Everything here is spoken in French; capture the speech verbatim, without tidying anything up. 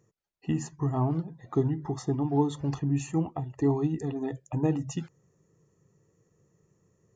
Heath Brown est connu pour ses nombreuses contributions à la théorie analytique.